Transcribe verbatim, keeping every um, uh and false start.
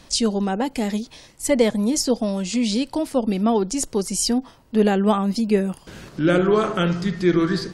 Chiroma Bakari, ces derniers seront jugés conformément aux dispositions de la loi en vigueur. La loi antiterroriste